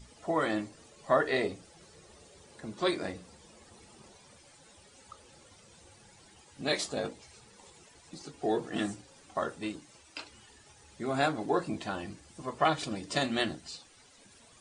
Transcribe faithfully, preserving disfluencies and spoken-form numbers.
pour in part A completely. Next step is to pour in part B. You will have a working time of approximately ten minutes.